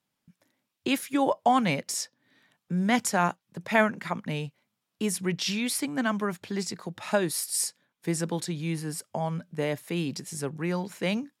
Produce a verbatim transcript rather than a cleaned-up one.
If you're on it, Meta, the parent company, is reducing the number of political posts visible to users on their feed. This is a real thing.